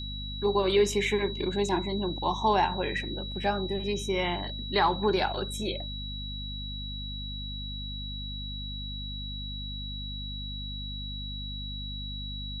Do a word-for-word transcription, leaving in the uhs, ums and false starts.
如果尤其是比如说想申请博后呀或者什么的，不知道你对这些了不了解？